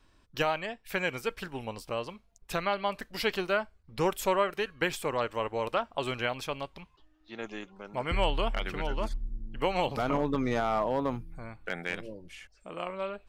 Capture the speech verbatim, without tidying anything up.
Yani fenerinize pil bulmanız lazım. Temel mantık bu şekilde. dört survivor değil beş survivor var bu arada. Az önce yanlış anlattım. Yine değilim ben. Mami mi oldu? Hadi kim oldu? İbo mu oldu? Ben oldum ya oğlum. He. Ben değilim. Olmuş. Selamünaleyküm.